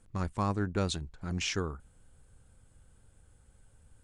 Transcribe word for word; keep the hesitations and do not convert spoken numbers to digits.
My father doesn't, I'm sure.